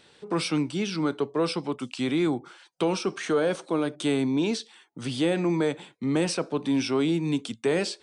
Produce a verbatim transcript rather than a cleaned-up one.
προσεγγίζουμε το πρόσωπο του Κυρίου, τόσο πιο εύκολα και εμείς βγαίνουμε μέσα από την ζωή νικητές